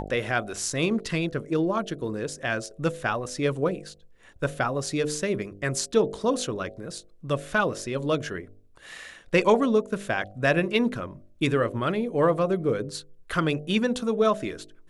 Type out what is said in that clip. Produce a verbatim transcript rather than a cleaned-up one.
They have the same taint of illogicalness as the fallacy of waste, the fallacy of saving, and still closer likeness, the fallacy of luxury. They overlook the fact that an income, either of money or of other goods, coming even to the wealthiest,